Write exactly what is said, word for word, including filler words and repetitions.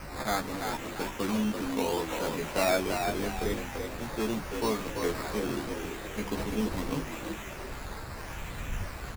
políticos, ambientales, terrestres, hacer un poco el ecosistema, ¿no?